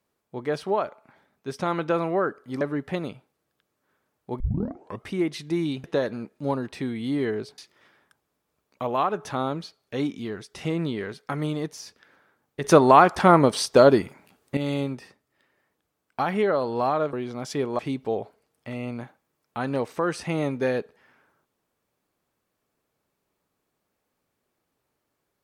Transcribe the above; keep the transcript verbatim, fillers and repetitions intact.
Well, guess what? This time it doesn't work. You every penny. Well, a P H D, that in one or two years. A lot of times, eight years, ten years. I mean, it's it's a lifetime of study. And I hear a lot of reasons. I see a lot of people, and I know firsthand that